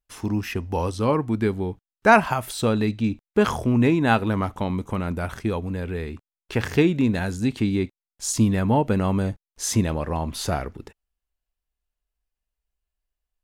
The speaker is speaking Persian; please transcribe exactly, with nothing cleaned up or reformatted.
فروش بازار بوده و در هفت سالگی به خونه‌ای نقل مکان میکنن در خیابون ری که خیلی نزدیک یک سینما به نام سینما رامسر بوده.